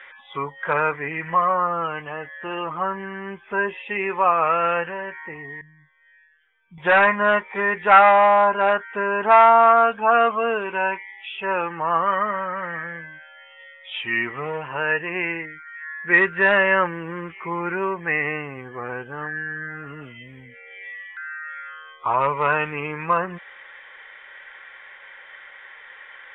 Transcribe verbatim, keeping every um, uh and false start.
सुख विमानस हंस शिवारते जनक जारत राघव रक्षमान शिव हरे विजयम कुरु मे वरम अवनि मन